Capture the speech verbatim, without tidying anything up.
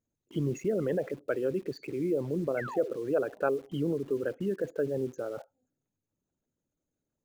Inicialment aquest periòdic escrivia amb un valencià prou dialectal i una ortografia castellanitzada.